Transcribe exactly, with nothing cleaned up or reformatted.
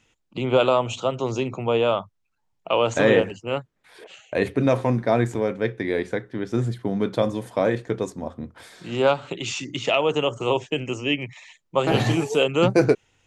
Liegen wir alle am Strand und singen Kumbaya. Aber das tun wir ja Ey, nicht, ne? ey, ich bin davon gar nicht so weit weg, Digga. Ich sag dir, wie es ist. Ich bin momentan so frei, ich könnte das machen. Ja, ich, ich arbeite noch drauf hin, deswegen mache ich mein Studium zu Ende.